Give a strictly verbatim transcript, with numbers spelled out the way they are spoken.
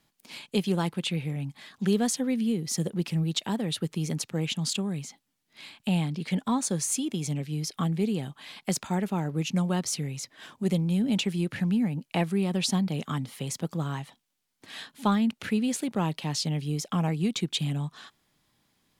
If you like what you're hearing, leave us a review so that we can reach others with these inspirational stories. And you can also see these interviews on video as part of our original web series, with a new interview premiering every other Sunday on Facebook Live. Find previously broadcast interviews on our YouTube channel